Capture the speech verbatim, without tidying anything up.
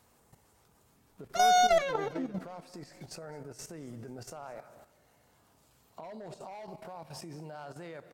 The first one would be the prophecies concerning the seed, the Messiah. Almost all the prophecies in Isaiah